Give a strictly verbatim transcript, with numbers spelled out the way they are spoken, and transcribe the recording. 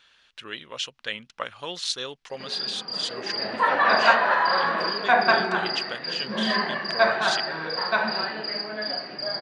Victory was obtained by wholesale promises of social reforms, including old age pensions and price signal.